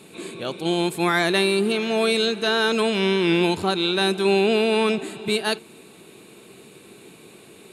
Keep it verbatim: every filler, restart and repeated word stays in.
يطوف عليهم ولدان مخلدون بأكبر